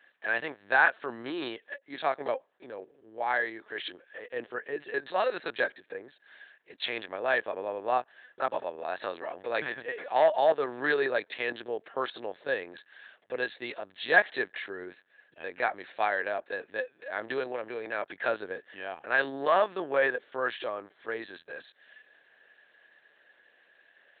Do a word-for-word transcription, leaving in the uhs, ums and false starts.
And I think that, for me, you're talking about, you know, why are you a Christian? And for it's, it's a lot of the subjective things. It changed my life, blah, blah, blah, blah, blah. Not blah, blah, blah, that sounds wrong. But, like, it, all, all the really, like, tangible, personal things. But it's the objective truth that got me fired up, that, that I'm doing what I'm doing now because of it. Yeah. And I love the way that First John phrases this.